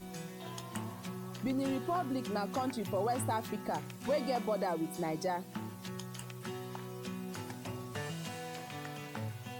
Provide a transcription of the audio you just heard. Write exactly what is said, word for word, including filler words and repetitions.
Benin Republic na country for West Africa wey get border with Niger.